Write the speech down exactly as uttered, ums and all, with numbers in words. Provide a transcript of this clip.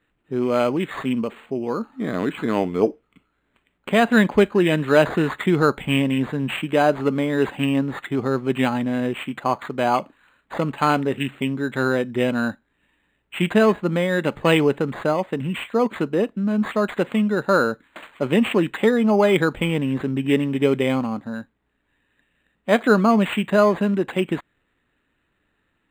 who uh, we've seen before. Yeah, we've seen old Milt. Catherine quickly undresses to her panties, and she guides the mayor's hands to her vagina as she talks about some time that he fingered her at dinner. She tells the mayor to play with himself, and he strokes a bit and then starts to finger her, eventually tearing away her panties and beginning to go down on her. After a moment, she tells him to take his